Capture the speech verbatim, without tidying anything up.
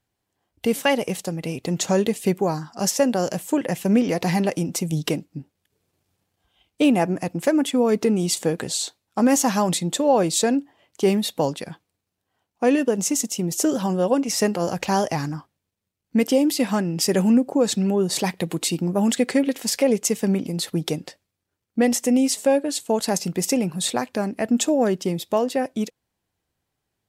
Det er fredag eftermiddag den tolvte februar, og centret er fuldt af familier, der handler ind til weekenden. En af dem er den femogtyve-årige Denise Fergus, og med sig har hun sin toårige søn, James Bolger. Og i løbet af den sidste times tid har hun været rundt i centret og klaret ærner. Med James i hånden sætter hun nu kursen mod slagterbutikken, hvor hun skal købe lidt forskelligt til familiens weekend. Mens Denise Fergus foretager sin bestilling hos slagteren, er den toårige James Bolger i et